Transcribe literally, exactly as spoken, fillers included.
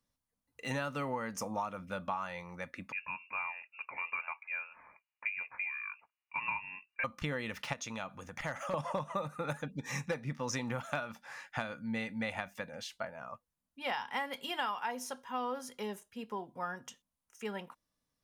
In other words, a lot of the buying that people... a period of catching up with apparel that people seem to have, have may, may have finished by now. Yeah, and, you know, I suppose if people weren't feeling